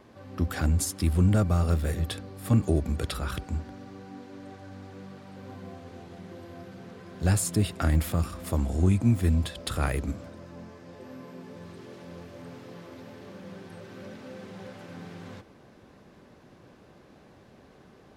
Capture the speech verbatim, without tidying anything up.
Du kannst die wunderbare Welt von oben betrachten. Lass dich einfach vom ruhigen Wind treiben.